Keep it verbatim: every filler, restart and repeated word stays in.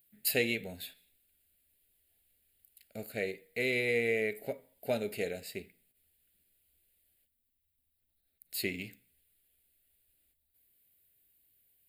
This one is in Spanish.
Seguimos. Ok. Eh, cu- cuando quieras, sí. Sí.